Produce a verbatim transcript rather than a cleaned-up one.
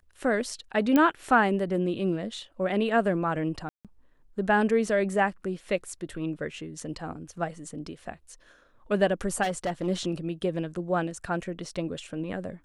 First, I do not find that in the English, or any other modern tongue, the boundaries are exactly fixed between virtues and talents, vices and defects, or that a precise definition can be given of the one as contradistinguished from the other.